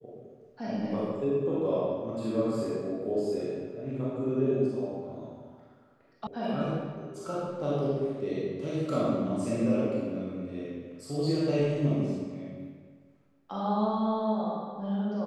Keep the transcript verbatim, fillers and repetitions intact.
学生とか、まあ、中学生、高校生、大学でも使うのかな。はい。あれ使った後って体育館が線だらけになるんで、掃除が大変なんですよね。ああ、なるほど。